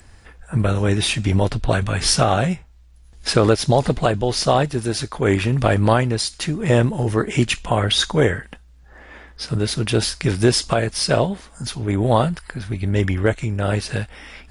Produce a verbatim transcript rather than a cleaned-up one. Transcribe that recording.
And by the way, this should be multiplied by psi. So let's multiply both sides of this equation by minus two m over h bar squared. So this will just give this by itself. That's what we want, because we can maybe recognize a